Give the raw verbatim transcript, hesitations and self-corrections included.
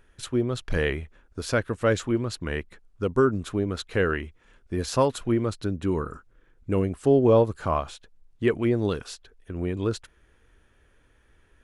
we must pay, the sacrifice we must make, the burdens we must carry, the assaults we must endure, knowing full well the cost, yet we enlist, and we enlist